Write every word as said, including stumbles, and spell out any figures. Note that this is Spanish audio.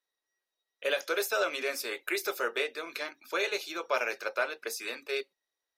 El actor estadounidense Christopher B. Duncan fue elegido para retratar al presidente.